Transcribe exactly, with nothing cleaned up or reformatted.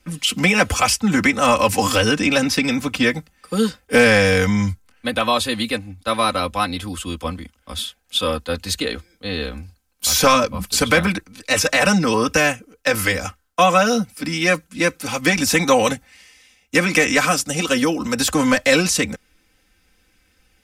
mener, at præsten løb ind og, og reddede en eller anden ting inden for kirken. Gud. Øhm, Men der var også i weekenden, der var der brand i et hus ude i Brøndby også. Så der, det sker jo. Øh, så ofte, så hvad vil, altså er der noget, der er værd at redde? Fordi jeg, jeg har virkelig tænkt over det. Jeg, vil, jeg har sådan en hel reol, men det skulle være med alle tingene.